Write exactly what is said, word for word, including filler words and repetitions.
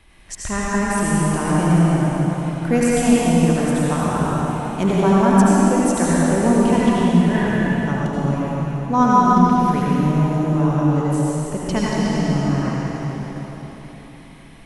Chris can't make the rest follow, and if I want to get a good start, they won't catch me in a hurry, thought the boy, longing to be free in the woods, but tempted to